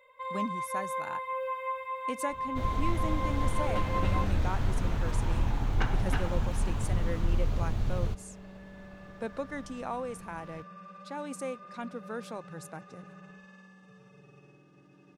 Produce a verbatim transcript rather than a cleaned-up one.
when he says that. It's a confusing thing to say when he only got his university because the local state senator needed black votes. But Booker T always had a, shall we say, controversial perspective.